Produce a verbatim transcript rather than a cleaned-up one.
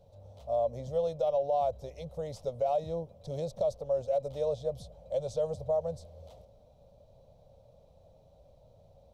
Um, he's really done a lot to increase the value to his customers at the dealerships and the service departments.